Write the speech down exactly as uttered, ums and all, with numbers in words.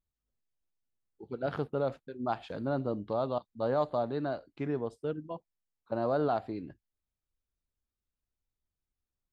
وفي الاخر طلع فطير محشي، عندنا انت انتوا ضيعت علينا كيلو بسطرمه، كان هيولع فينا.